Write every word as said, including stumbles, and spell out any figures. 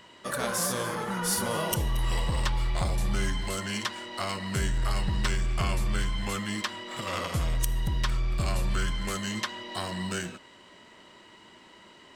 Picasso, smoke. I make money, I make, I make, I make money. I make money, I make.